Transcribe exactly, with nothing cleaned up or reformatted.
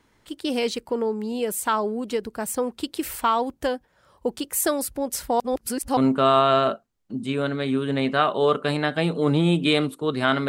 O que, que rege economia, saúde, educação? O que, que falta? O que, que são os pontos fortes? उनका जीवन में use नहीं था और कहीं ना कहीं उन्हीं गेम्स को ध्यान में